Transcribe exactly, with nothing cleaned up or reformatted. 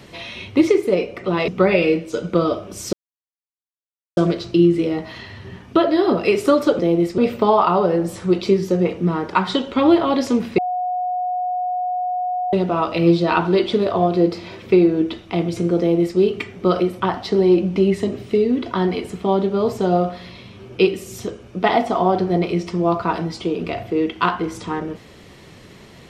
This is sick, like braids, but so, so much easier. But no, it still took me this week four hours, which is a bit mad. I should probably order some food. About Asia, I've literally ordered food every single day this week, but it's actually decent food and it's affordable, so it's better to order than it is to walk out in the street and get food at this time of